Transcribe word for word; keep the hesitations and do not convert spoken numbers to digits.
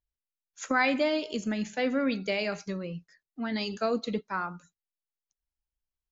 Friday is my favorite day of the week, when I go to the pub.